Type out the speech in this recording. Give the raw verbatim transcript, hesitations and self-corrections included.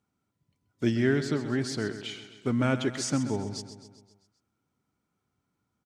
The years of research, the magic symbols.